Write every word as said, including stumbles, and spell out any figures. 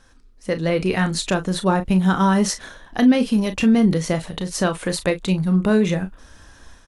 said Lady Anstruthers, wiping her eyes, and making a tremendous effort at self-respecting composure.